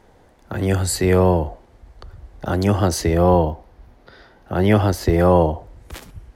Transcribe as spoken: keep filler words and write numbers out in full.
안녕하세요. 안녕하세요. 안녕하세요.